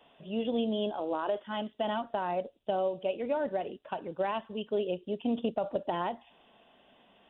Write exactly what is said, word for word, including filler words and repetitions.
usually mean a lot of time spent outside. So get your yard ready. Cut your grass weekly if you can keep up with that.